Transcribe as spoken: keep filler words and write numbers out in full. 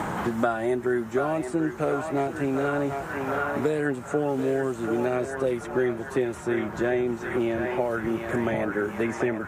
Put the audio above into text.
By Andrew Johnson, post nineteen ninety. Veterans of Foreign Wars of the United States, Greenville, Tennessee. James N. Hardin, Commander, December